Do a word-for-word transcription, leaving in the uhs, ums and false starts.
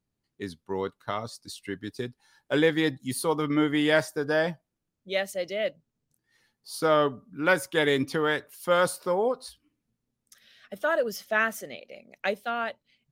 is broadcast, distributed. Olivia, you saw the movie yesterday? Yes, I did. So let's get into it. First thoughts? I thought it was fascinating. I thought